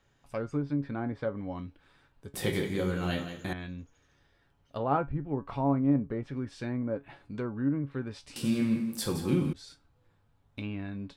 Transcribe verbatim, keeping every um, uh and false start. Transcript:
I was listening to ninety-seven point one, The Ticket, the other night, and a lot of people were calling in basically saying that they're rooting for this team to lose. And